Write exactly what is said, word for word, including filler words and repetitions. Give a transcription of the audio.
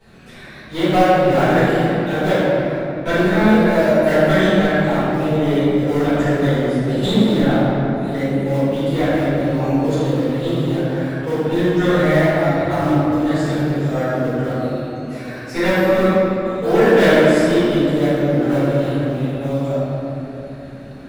ये बात ध्यान रखें, अगर पंद्रह फरवरी तक आपने ये कोड अक्षर का यूज नहीं किया, वो पीके आने के नॉन पोस्ट में नहीं किया, तो फिर जो है हम अपने सेल्फ रिजॉर्ट में विड्रॉ करेंगे। सिर्फ ओल्ड बैलेंस ही पीके में विड्रॉ नहीं होंगे।